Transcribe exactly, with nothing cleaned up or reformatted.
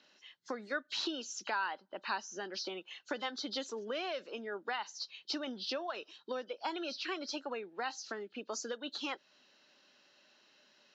for your peace, God, that passes understanding, for them to just live in your rest, to enjoy. Lord, the enemy is trying to take away rest from your people so that we can't